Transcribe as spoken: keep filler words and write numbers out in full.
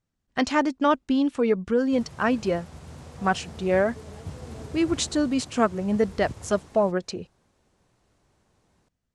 And had it not been for your brilliant idea, much dear, we would still be struggling in the depths of poverty.